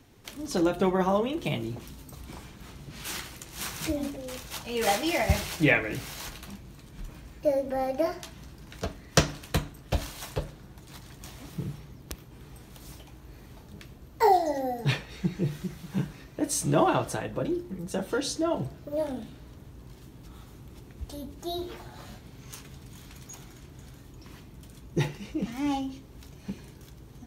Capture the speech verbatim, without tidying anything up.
It's a leftover Halloween candy. Are you ready or? Yeah, I'm ready. It's snow outside, buddy. It's our first snow. No. Hi.